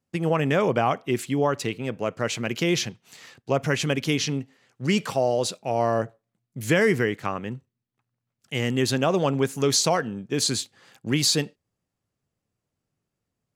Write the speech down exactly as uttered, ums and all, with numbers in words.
Thing you want to know about if you are taking a blood pressure medication. Blood pressure medication recalls are very, very common. And there's another one with losartan. This is recent